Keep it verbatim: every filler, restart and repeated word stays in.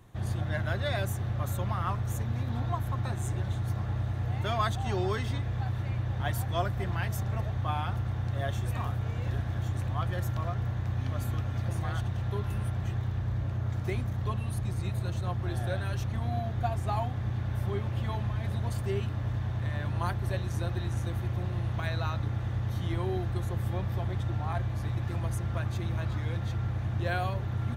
Sim, a verdade é essa. Passou uma aula sem nenhuma fantasia na X-nove. Então eu acho que hoje a escola que tem mais que se preocupar é a X nove. A X nove é a escola que passou aqui. Acho que de todos os, de, dentro de todos os quesitos da X-nove Paulistana, é. acho que o casal foi o que eu mais gostei. É, o Marcos e a Elisandra, eles têm feito um bailado que eu, que eu sou fã, principalmente do Marcos. Ele tem uma simpatia irradiante. E é